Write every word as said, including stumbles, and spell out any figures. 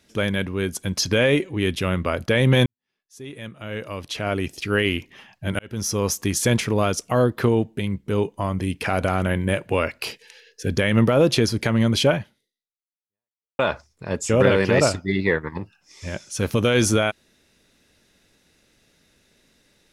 Blaine Edwards, and today we are joined by Damon, C M O of Charlie three, an open source decentralized oracle being built on the Cardano network. So Damon, brother, cheers for coming on the show. Yeah, it's Kia really Kia nice to be here, man. Yeah. So for those that